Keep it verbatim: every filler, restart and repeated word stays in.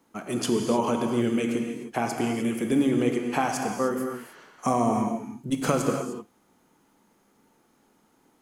uh, into adulthood, didn't even make it past being an infant, didn't even make it past the birth, um, because the